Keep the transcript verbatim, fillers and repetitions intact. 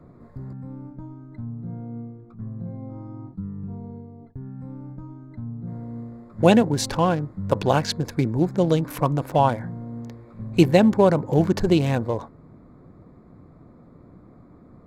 When it was time, the blacksmith removed the link from the fire. He then brought him over to the anvil.